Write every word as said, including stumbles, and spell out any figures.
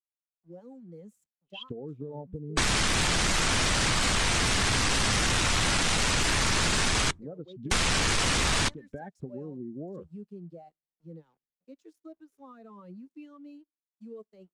Wellness. Stores are opening. Let us do get back to where we were. So you can get, you know, get your slip and slide on. You feel me? You will thank